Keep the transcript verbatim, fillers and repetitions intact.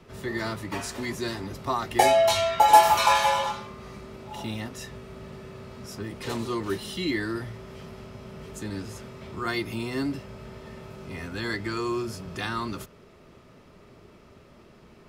Figure out if he can squeeze that in his pocket. Can't. So he comes over here. It's in his right hand. And there it goes down the